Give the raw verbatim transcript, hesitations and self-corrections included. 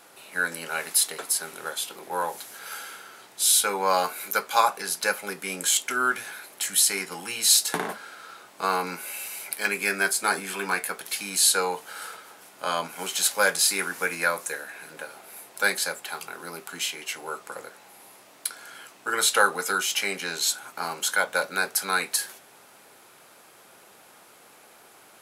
here in the United States and the rest of the world. So uh, the pot is definitely being stirred, to say the least. Um, and again, that's not usually my cup of tea, so um, I was just glad to see everybody out there. And uh, thanks, F-Town. I really appreciate your work, brother. We're going to start with Earth's Changes, um, Scott dot net tonight.